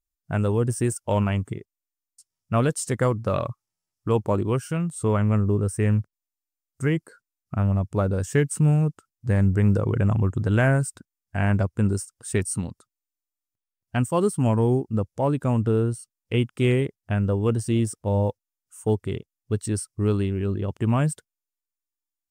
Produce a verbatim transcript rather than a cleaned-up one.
and the vertex is R nine K. Now let's check out the low poly version. So I'm going to do the same trick. I'm going to apply the shade smooth, then bring the weight enamel to the last and up in this shade smooth. And for this model, the poly count is eight K and the vertices are four K, which is really, really optimized.